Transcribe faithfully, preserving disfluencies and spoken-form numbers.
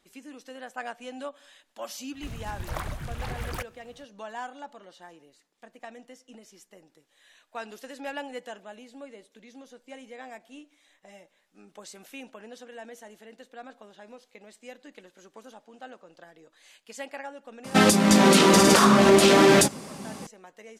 difícil, ustedes la están haciendo posible y viable, cuando realmente lo que han hecho es volarla por los aires. Prácticamente es inexistente. Cuando ustedes me hablan de termalismo y de turismo social y llegan aquí, eh, pues en fin, poniendo sobre la mesa diferentes programas cuando sabemos que no es cierto y que los presupuestos apuntan lo contrario. Que se ha encargado el convenio de... en materia de